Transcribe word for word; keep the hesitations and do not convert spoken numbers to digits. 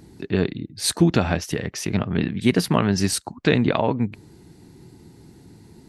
äh, Scooter heißt die Ex, ja genau. Jedes Mal, wenn sie Scooter in die Augen